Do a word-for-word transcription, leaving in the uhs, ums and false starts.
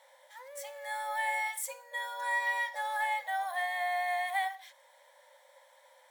C'est Noël, c'est Noël, Noël, Noël.